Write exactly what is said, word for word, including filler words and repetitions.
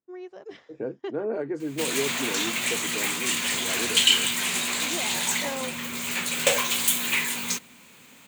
reason. Okay. No, no, I guess it's not your, you know, you just got the damn lead, so why would it, you know? Yeah, so